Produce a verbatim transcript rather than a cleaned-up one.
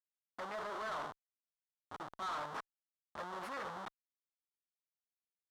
I never will. Goodbye. And resumed.